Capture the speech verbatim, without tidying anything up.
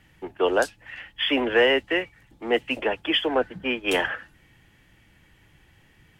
κιόλας, συνδέεται με την κακή στοματική υγεία.